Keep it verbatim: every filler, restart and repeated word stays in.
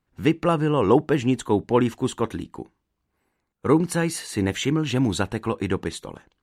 vyplavilo loupežnickou polívku z kotlíku. Rumcajs si nevšiml, že mu zateklo i do pistole.